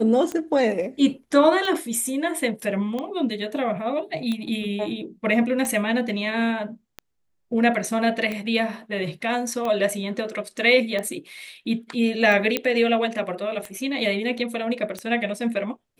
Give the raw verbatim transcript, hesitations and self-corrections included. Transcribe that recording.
no se puede. Y toda la oficina se enfermó donde yo trabajaba y, y, por ejemplo, una semana tenía una persona tres días de descanso, la siguiente otros tres y así. Y, y la gripe dio la vuelta por toda la oficina y adivina quién fue la única persona que no se enfermó.